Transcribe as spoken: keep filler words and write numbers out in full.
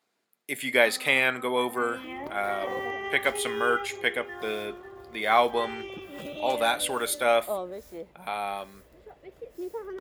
if you guys can, go over, um, pick up some merch, pick up the the album, all that sort of stuff. Um,